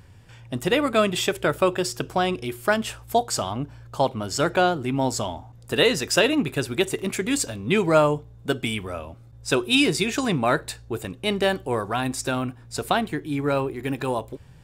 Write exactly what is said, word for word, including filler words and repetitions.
And today we're going to shift our focus to playing a French folk song called Mazurka Limousin. Today is exciting because we get to introduce a new row, the B row. So E is usually marked with an indent or a rhinestone, so find your E row, you're going to go up